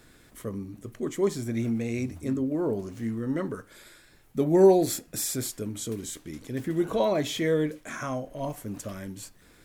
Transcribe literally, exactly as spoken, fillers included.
from the poor choices that he made in the world, if you remember. The world's system, so to speak. And if you recall, I shared how oftentimes